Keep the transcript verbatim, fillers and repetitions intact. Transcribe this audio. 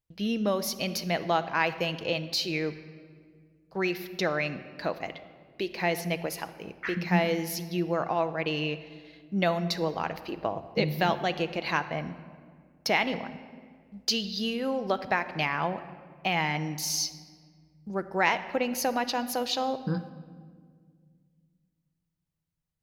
the most intimate look, I think, into grief during COVID, because Nick was healthy, because you were already known to a lot of people. It mm-hmm. felt like it could happen to anyone. Do you look back now and regret putting so much on social? Mm-hmm.